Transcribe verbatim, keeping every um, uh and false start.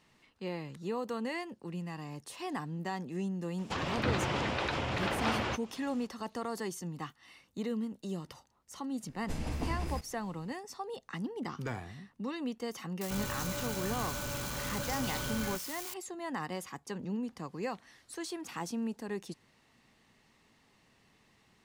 예, 이 오도는 우리나라의 최남단 유인도인 나라도에서 백사십구 킬로미터가 떨어져 있습니다. 이름은 이어도. 섬이지만 해양법상으로는 섬이 아닙니다. 네. 물 밑에 잠겨있는 암초고요. 가장 얕은 곳은 해수면 아래 사 점 육 미터고요. 수심 사십 미터를 기